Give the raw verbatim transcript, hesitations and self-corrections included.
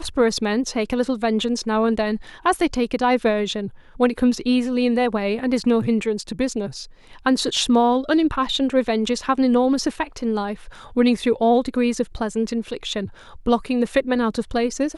Prosperous men take a little vengeance now and then, as they take a diversion, when it comes easily in their way and is no hindrance to business. And such small, unimpassioned revenges have an enormous effect in life, running through all degrees of pleasant infliction, blocking the fit men out of places,